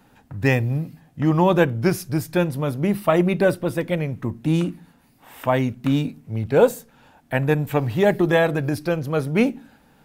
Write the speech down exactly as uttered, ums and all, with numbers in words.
then you know that this distance must be five meters per second into t, five t meters. And then from here to there, the distance must be